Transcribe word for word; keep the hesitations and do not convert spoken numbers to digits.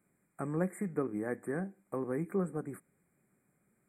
Amb l'èxit del viatge, el vehicle es va difondre.